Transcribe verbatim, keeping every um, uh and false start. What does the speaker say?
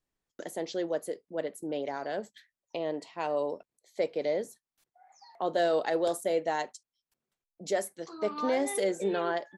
essentially what's it, what it's made out of and how thick it is. Although I will say that just the thickness is not